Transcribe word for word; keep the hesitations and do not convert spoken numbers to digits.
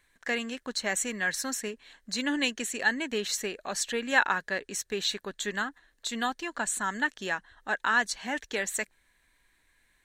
करेंगे कुछ ऐसे नर्सों से जिन्होंने किसी अन्य देश से ऑस्ट्रेलिया आकर इस पेशे को चुना, चुनौतियों का सामना किया और आज हेल्थ केयर सेक्टर